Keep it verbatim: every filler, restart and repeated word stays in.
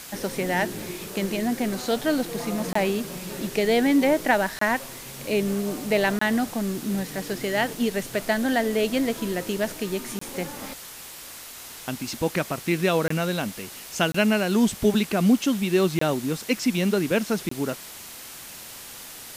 La sociedad, que entiendan que nosotros los pusimos ahí y que deben de trabajar en, de la mano con nuestra sociedad y respetando las leyes legislativas que ya existen. Anticipó que a partir de ahora en adelante saldrán a la luz pública muchos videos y audios exhibiendo a diversas figuras